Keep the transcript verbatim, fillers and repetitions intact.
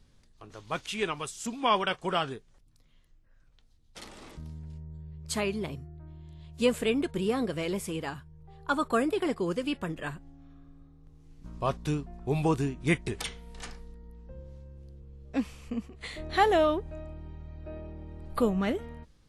அந்த பக்ஷியை நம்ம சும்மா விடக்கூடாது. சைல்ட் லைன் என் ஃப்ரெண்டு பிரியா அங்க வேலை செய்யறா. அவ குழந்தைகளுக்கு உதவி பண்றா. பத்து ஒன்பது எட்டு. ஹலோ கோமல்,